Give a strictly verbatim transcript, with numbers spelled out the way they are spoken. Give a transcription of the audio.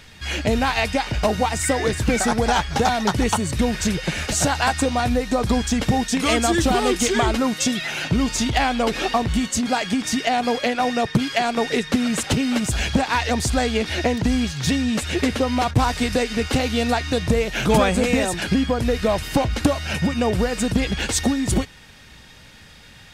And I got a watch so expensive without diamonds. This is Gucci. Shout out to my nigga Gucci Poochie. And I'm trying to get my Lucci. Luciano. I'm Geechee like Geechiano. And on the piano it's these keys that I am slaying. And these G's. If in my pocket they decaying like the dead presidents. Leave a nigga fucked up with no resident. Squeeze with